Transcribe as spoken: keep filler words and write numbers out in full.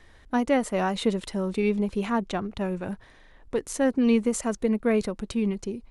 I dare say I should have told you even if he had jumped over, but certainly this has been a great opportunity.